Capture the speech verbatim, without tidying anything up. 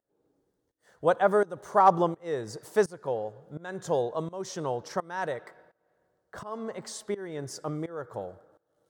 Whatever the problem is, physical, mental, emotional, traumatic, come experience a miracle